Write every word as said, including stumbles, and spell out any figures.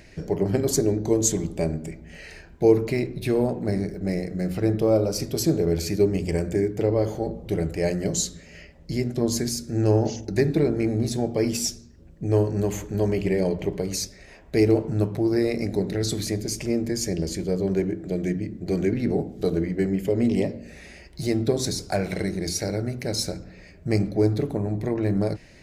por lo menos en un consultante, porque yo me, me, me enfrento a la situación de haber sido migrante de trabajo durante años y entonces no, dentro de mi mismo país, no, no, no migré a otro país, pero no pude encontrar suficientes clientes en la ciudad donde, donde, donde vivo, donde vive mi familia, y entonces al regresar a mi casa me encuentro con un problema.